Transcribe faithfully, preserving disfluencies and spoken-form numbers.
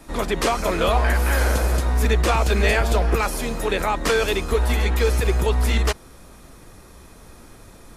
Quand je débarque dans l'ordre, c'est des barres de nerfs, j'en place une pour les rappeurs et les gothiques, les queues c'est les gros types.